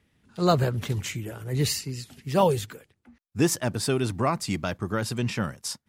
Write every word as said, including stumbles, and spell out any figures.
I love having Tim Cheetah on. I just he's he's always good. This episode is brought to you by Progressive Insurance.